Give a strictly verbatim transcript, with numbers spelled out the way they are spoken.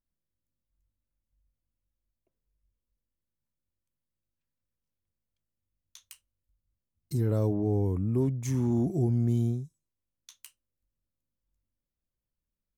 Ìràwọ̀ lójú omi.